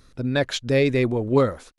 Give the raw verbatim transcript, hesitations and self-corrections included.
The next day they were worth